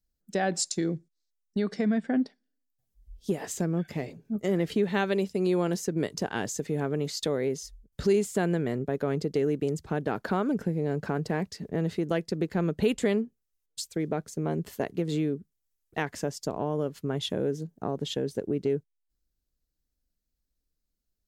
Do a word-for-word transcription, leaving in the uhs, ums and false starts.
Dad's too. You okay, my friend? Yes, I'm okay. okay. And if you have anything you want to submit to us, if you have any stories, please send them in by going to daily beans pod dot com and clicking on contact. And if you'd like to become a patron, it's three bucks a month. That gives you access to all of my shows, all the shows that we do.